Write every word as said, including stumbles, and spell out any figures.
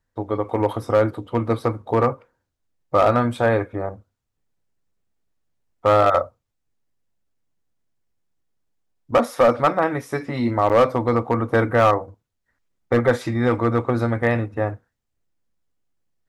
وكده كله خسر عيلته طول ده بسبب الكورة. فأنا مش عارف يعني. فبس فأتمنى إن السيتي مع الوقت وكده كله ترجع، وترجع الشديدة وكده كله زي ما كانت يعني.